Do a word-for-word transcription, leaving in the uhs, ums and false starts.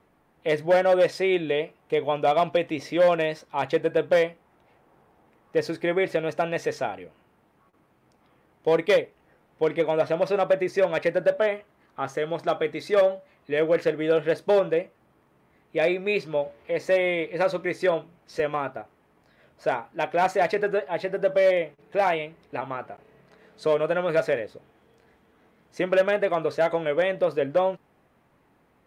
es bueno decirle que cuando hagan peticiones H T T P de suscribirse no es tan necesario. ¿Por qué? Porque cuando hacemos una petición H T T P, hacemos la petición, luego el servidor responde y ahí mismo ese, esa suscripción se mata. O sea, la clase H T T P client la mata. So, no tenemos que hacer eso. Simplemente cuando sea con eventos del D O M,